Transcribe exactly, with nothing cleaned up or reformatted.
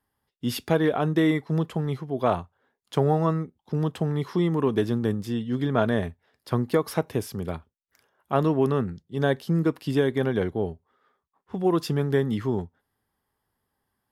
이십팔 일 안대희 국무총리 후보가 정홍원 국무총리 후임으로 내정된 지 육 일 만에 전격 사퇴했습니다. 안 후보는 이날 긴급 기자회견을 열고 후보로 지명된 이후